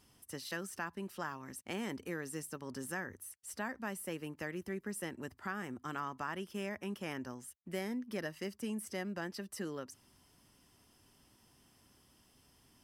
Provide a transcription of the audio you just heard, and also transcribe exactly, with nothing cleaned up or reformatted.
to show-stopping flowers and irresistible desserts. Start by saving thirty-three percent with Prime on all body care and candles. Then get a fifteen-stem bunch of tulips